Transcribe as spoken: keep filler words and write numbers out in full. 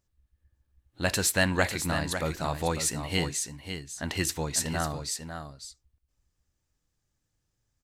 Let us then recognize both our voice in His and His voice in ours.